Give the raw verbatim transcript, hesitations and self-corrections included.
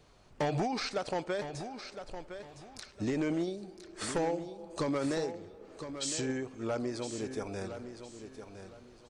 Embouche la trompette, embouche la trompette. L'ennemi fond comme un aigle sur la maison de l'Éternel.